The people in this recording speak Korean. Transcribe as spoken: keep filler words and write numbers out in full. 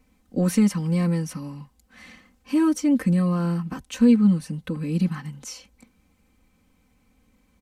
옷을 정리하면서 헤어진 그녀와 맞춰 입은 옷은 또 왜 이리 많은지.